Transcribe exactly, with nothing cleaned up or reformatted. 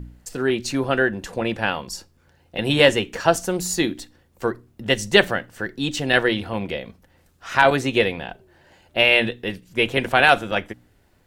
three, two hundred twenty pounds, and he has a custom suit for that's different for each and every home game. How is he getting that? And it, they came to find out that like the